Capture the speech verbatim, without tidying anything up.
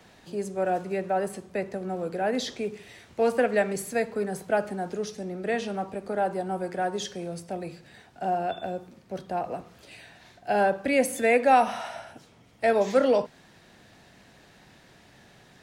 izbora dvije tisuće dvadeset pete. u Novoj Gradiški. Pozdravljam i sve koji nas prate na društvenim mrežama preko Radija Nove Gradiške i ostalih uh, uh, portala. Uh, prije svega, evo vrlo